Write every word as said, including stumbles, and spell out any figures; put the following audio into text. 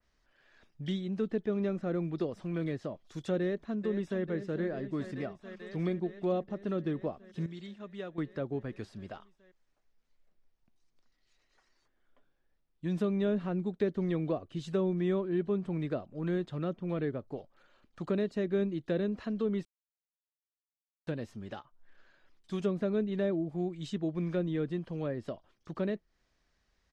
미 인도태평양 사령부도 성명에서 두 차례의 탄도미사일 발사를 알고 있으며 동맹국과 파트너들과 긴밀히 협의하고 있다고 밝혔습니다. 윤석열 한국 대통령과 기시다 후미오 일본 총리가 오늘 전화통화를 갖고 북한의 최근 잇따른 탄도미사일을 전했습니다. 두 정상은 이날 오후 이십오 분간 이어진 통화에서 북한의